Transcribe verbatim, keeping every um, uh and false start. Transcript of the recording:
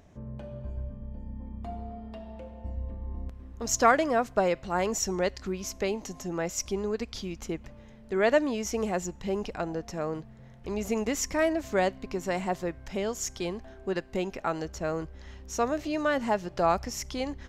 I'm starting off by applying some red grease paint onto my skin with a Q-tip. The red I'm using has a pink undertone. I'm using this kind of red because I have a pale skin with a pink undertone. Some of you might have a darker skin